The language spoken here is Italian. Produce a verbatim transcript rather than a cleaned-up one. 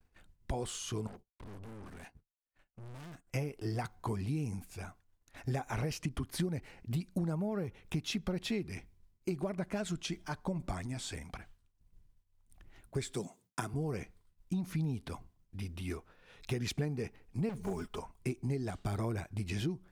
possono produrre, ma è l'accoglienza, la restituzione di un amore che ci precede e guarda caso ci accompagna sempre. Questo amore infinito di Dio che risplende nel volto e nella parola di Gesù